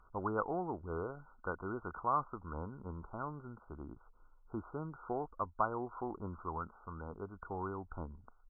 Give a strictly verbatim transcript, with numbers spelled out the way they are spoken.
We are all aware that there is a class of men in towns and cities who send forth a baleful influence from their editorial pens.